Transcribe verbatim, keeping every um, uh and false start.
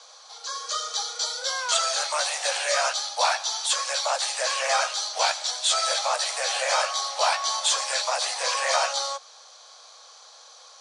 Soy del Madrid del Real, what? Soy del Madrid del Real, what? Soy del Madrid del Real, what? Soy del Madrid del Real.